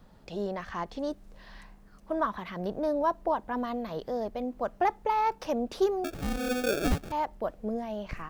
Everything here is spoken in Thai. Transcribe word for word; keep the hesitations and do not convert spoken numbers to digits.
ทีนะคะที่นี่คุณหมอขอถามนิดนึงว่าปวดประมาณไหนเอ่ยเป็นปวดแปลบๆเข็มทิ่มแค่ปวดเมื่อยค่ะ